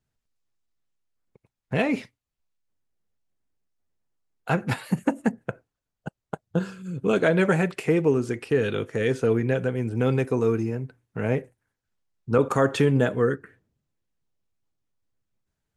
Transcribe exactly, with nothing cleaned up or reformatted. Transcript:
Hey, I'm look, I never had cable as a kid, okay? So we know that means no Nickelodeon, right? No Cartoon Network.